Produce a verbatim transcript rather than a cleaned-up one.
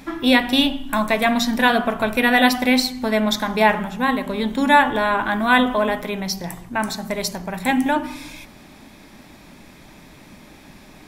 Y aquí, aunque hayamos entrado por cualquiera de las tres, podemos cambiarnos, ¿vale? Coyuntura, la anual o la trimestral. Vamos a hacer esta, por ejemplo.